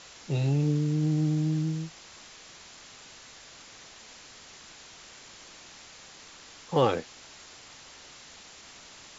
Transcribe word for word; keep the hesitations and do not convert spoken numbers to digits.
うーん。はい。